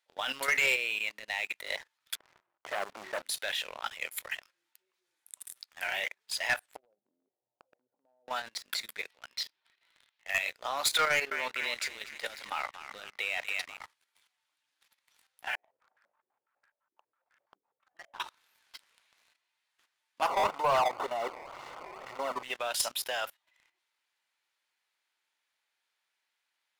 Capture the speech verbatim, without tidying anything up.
One more day, and then I get to try to do something special on here for him. Alright, so I have four small ones and two big ones. Alright, long story, we won't get into it until tomorrow, but the day after tomorrow. Alright. My whole blog tonight is going to be about some stuff